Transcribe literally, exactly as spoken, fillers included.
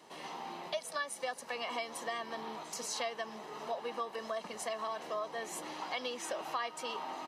It's nice to be able to bring it home to them and to show them what we've all been working so hard for. There's only sort of five te-